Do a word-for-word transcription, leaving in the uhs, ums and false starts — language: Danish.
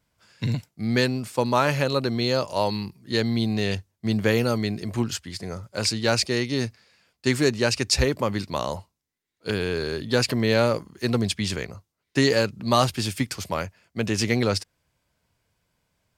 Mm. Men for mig handler det mere om ja, mine, mine vaner og mine impulsspisninger. Altså, jeg skal ikke... Det er ikke fordi, at jeg skal tabe mig vildt meget. Øh, jeg skal mere ændre mine spisevaner. Det er meget specifikt hos mig, men det er til gengæld også...